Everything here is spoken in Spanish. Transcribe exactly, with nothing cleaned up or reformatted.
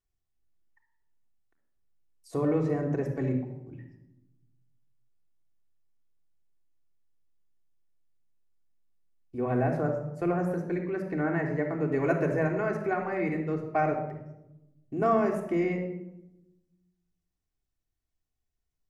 Solo sean tres películas. Y ojalá so- solo esas tres películas que no van a decir ya cuando llegó la tercera. No, es que la vamos a dividir en dos partes. No, es que